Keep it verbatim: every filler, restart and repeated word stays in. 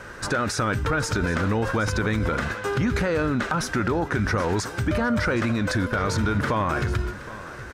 Just outside Preston in the northwest of England, U K-owned Astra Door Controls began trading in two thousand five.